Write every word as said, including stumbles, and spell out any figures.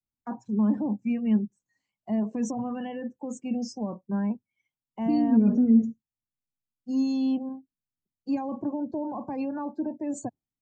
não é? Obviamente. Uh, foi só uma maneira de conseguir um slot, não é? Sim, um, exatamente. E, e ela perguntou-me, opa, eu na altura pensei,